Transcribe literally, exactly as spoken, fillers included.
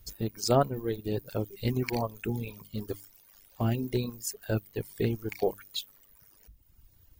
exonerated of any wrongdoing in the findings of the Fay report.